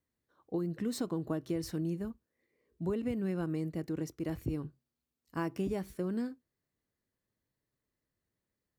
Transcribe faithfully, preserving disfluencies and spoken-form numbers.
o incluso con cualquier sonido, vuelve nuevamente a tu respiración, a aquella zona